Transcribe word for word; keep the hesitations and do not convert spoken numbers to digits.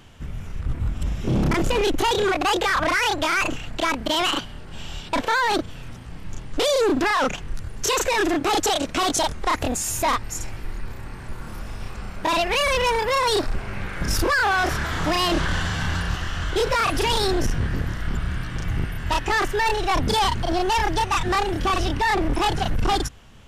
I'm simply taking what they got, what I ain't got. God damn it. If only being broke, just living from paycheck to paycheck fucking sucks. But it really, really, really swallows when you got dreams that cost money to get, and you'll never get that money because you're going from paycheck to paycheck.